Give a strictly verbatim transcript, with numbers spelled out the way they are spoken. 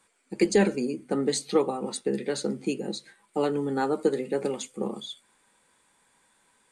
Aquest jardí també es troba a les Pedreres Antigues a l'anomenada Pedrera de les Proes.